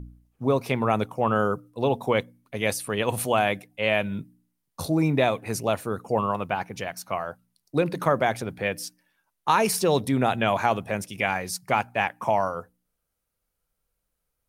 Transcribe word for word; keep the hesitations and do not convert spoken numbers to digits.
Will came around the corner a little quick, I guess, for a yellow flag, and cleaned out his left rear corner on the back of Jack's car, limped the car back to the pits. I still do not know how the Penske guys got that car